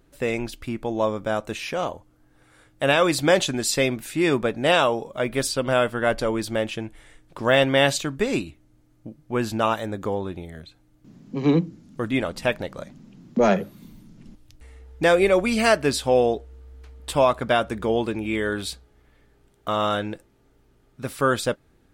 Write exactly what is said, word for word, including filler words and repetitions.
things people love about the show. And I always mention the same few, but now I guess somehow I forgot to always mention Grandmaster B was not in the golden years. Mm-hmm. Or, you know, technically. Right. Now, you know, we had this whole talk about the golden years on the first episode.